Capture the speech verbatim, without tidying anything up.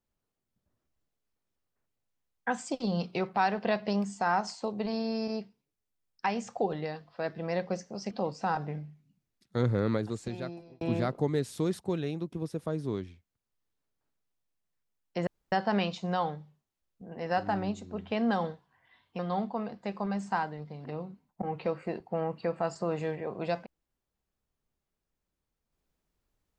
Assim, eu paro pra pensar sobre a escolha. Foi a primeira coisa que você citou, sabe? Aham, mas você já, co- já Se começou escolhendo o que você faz hoje. exatamente não. Exatamente Hum, porque não. Eu não come- ter começado, entendeu? Com o que eu, fi- com o que eu faço hoje. Eu, eu já